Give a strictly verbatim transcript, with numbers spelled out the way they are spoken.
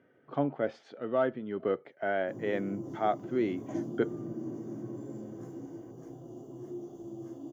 conquests arrive in your book uh, in part three, but